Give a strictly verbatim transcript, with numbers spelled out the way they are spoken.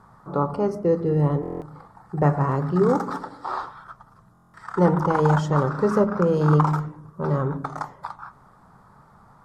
kezdődően bevágjuk, nem teljesen a közepéig, hanem